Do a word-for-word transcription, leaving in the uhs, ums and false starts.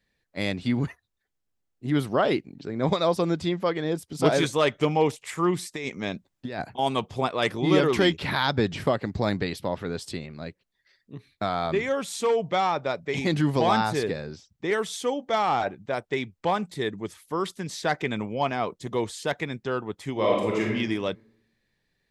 And he he was right. He's like, no one else on the team fucking hits besides. Which is like the most true statement. Yeah. On the planet, like you literally. Have Trey Cabbage fucking playing baseball for this team. Like, um, they are so bad that they Andrew bunted. Velasquez. They are so bad that they bunted with first and second and one out to go second and third with two outs, which immediately led.